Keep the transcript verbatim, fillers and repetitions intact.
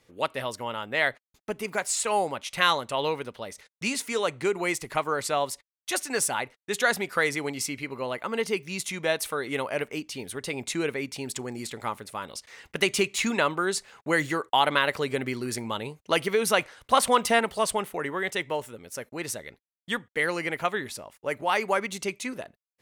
what the hell's going on there. But they've got so much talent all over the place. These feel like good ways to cover ourselves. Just an aside, this drives me crazy when you see people go like, I'm going to take these two bets for, you know, out of eight teams. We're taking two out of eight teams to win the Eastern Conference Finals. But they take two numbers where you're automatically going to be losing money. Like if it was like plus one ten and plus one forty, we're going to take both of them. It's like, wait a second. You're barely going to cover yourself. Like why, why would you take two then?